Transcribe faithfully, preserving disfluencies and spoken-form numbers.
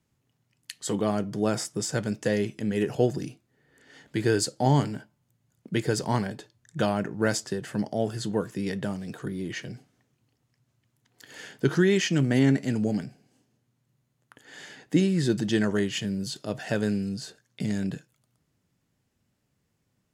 So God blessed the seventh day and made it holy, because on, because on it God rested from all his work that he had done in creation. The creation of man and woman. These are the generations of heavens and